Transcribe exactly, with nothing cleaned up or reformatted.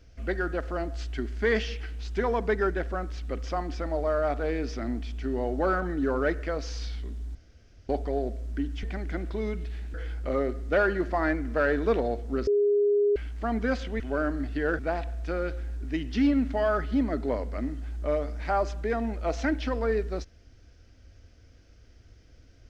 Bigger difference to fish, still a bigger difference, but some similarities, and to a worm, Eurachus, local beach, you can conclude uh, there you find very little resemblance. From this we worm here that uh, the gene for hemoglobin uh, has been essentially the